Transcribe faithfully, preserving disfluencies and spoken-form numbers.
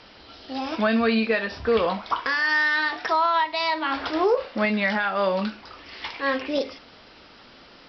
Yeah. When will you go to school? Uh, call them my school. When you're how old? Uh, three.